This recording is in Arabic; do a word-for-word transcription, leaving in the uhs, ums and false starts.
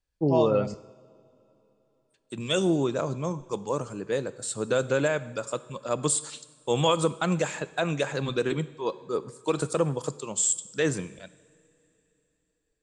طه و- مثلا. ودماغه، لا هو دماغه جباره، خلي بالك. بس هو ده ده لاعب خط ن- بص، هو معظم انجح انجح المدربين ب- ب- في كره القدم بخط نص لازم يعني.